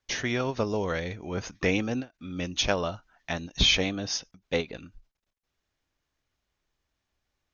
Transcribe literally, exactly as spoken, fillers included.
Trio Valore with Damon Minchella and Seamus Bagan.